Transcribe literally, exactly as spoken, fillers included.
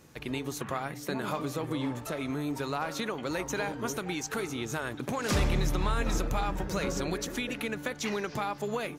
Like an evil surprise, then it hovers over you to tell you millions of lies. You don't relate to that? Must not be as crazy as I am. The point I'm making is the mind is a powerful place, and what you feed it can affect you in a powerful way.